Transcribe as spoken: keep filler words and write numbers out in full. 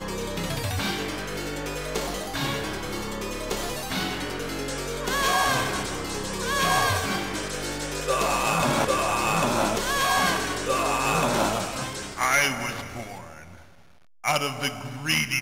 I was born out of the greedy